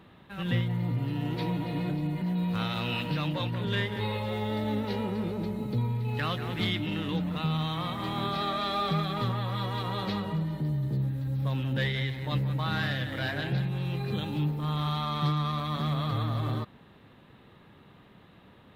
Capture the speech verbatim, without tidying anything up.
hàng trong bóng linh cho tim lúc à xong đây xoan bay rẽn lâm à